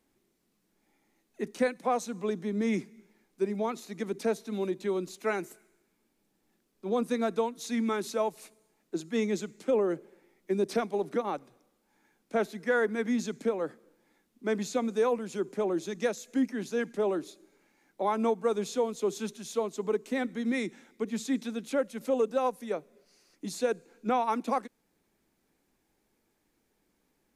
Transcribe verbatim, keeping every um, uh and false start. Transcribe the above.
It can't possibly be me that he wants to give a testimony to in strength. The one thing I don't see myself as being is a pillar in the temple of God. Pastor Gary, maybe he's a pillar. Maybe some of the elders are pillars. The guest speakers, they're pillars. Oh, I know brother so-and-so, sister so-and-so, but it can't be me. But you see, to the church of Philadelphia, he said, no, I'm talking.